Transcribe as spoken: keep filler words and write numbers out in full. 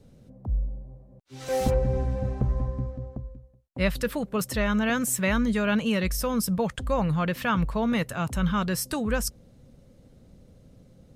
Efter fotbollstränaren Sven-Göran Erikssons bortgång har det framkommit att han hade stora